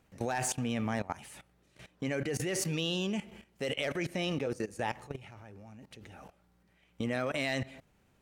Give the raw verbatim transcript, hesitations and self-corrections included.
blessed me in my life. You know, does this mean that everything goes exactly how I want it to go? You know, and